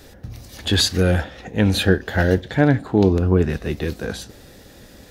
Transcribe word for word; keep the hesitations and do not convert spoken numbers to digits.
just the insert card. Kind of cool the way that they did this.